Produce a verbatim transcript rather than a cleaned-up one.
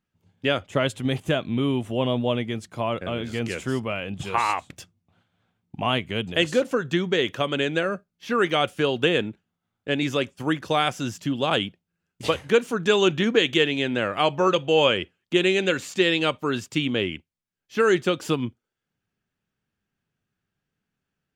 Yeah. Tries to make that move one-on-one against Cod- uh, against Trouba and just popped. My goodness. And good for Dubé coming in there. Sure, he got filled in, and he's like three classes too light. But good for Dylan Dubé getting in there. Alberta boy getting in there, standing up for his teammate. Sure, he took some